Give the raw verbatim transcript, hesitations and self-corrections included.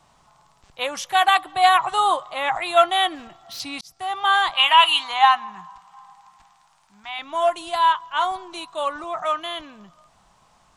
Euskarak behar du herri honen sistema eragilean. Memoria handiko lur honen